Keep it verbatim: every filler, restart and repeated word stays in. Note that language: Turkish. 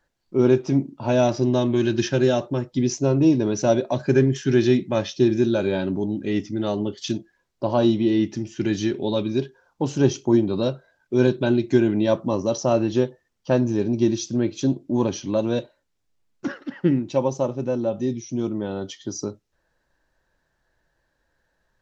Öğretim hayatından böyle dışarıya atmak gibisinden değil de mesela bir akademik sürece başlayabilirler yani bunun eğitimini almak için daha iyi bir eğitim süreci olabilir. O süreç boyunda da öğretmenlik görevini yapmazlar. Sadece kendilerini geliştirmek için uğraşırlar ve çaba sarf ederler diye düşünüyorum yani açıkçası.